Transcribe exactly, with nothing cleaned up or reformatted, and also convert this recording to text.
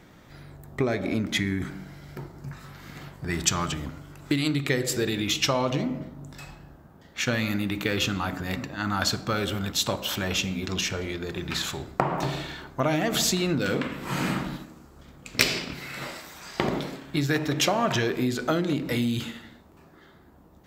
plug into the charging. It indicates that it is charging, showing an indication like that, and I suppose when it stops flashing it'll show you that it is full. What I have seen though is that the charger is only a